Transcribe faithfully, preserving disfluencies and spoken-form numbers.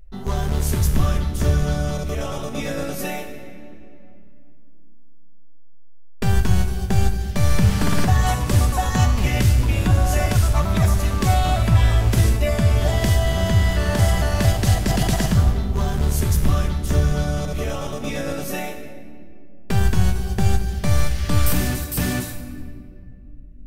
one oh six point two Your Music.